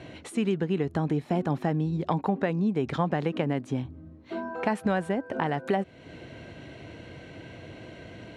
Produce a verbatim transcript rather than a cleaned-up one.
Célébrez le temps des fêtes en famille en compagnie des grands ballets canadiens. Casse-noisette à la place...